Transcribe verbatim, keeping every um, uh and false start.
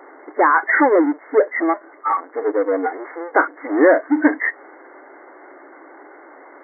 甲唱了一次什么？啊，这个叫做兰心大剧院。